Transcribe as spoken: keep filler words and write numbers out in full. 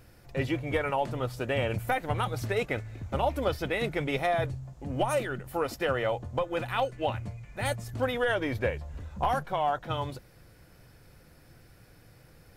as you can get an Altima sedan. In fact, if I'm not mistaken, an Altima sedan can be had wired for a stereo, but without one. That's pretty rare these days. Our car comes